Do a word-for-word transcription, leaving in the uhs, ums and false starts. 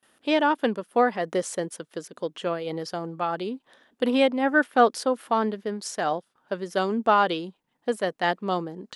He had often before had this sense of physical joy in his own body, but he had never felt so fond of himself, of his own body, as at that moment.